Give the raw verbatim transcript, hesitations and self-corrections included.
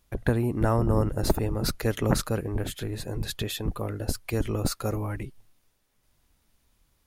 Factory now known as famous Kirloskar Industries and the station called as Kirloskarwadi.